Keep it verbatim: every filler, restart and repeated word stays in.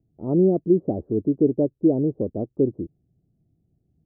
आमी आपली शाश्वती करतात ती आमी स्वताच करची.